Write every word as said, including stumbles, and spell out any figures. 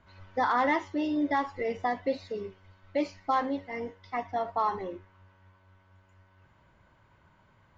The island's main industries are fishing, fish farming and cattle farming.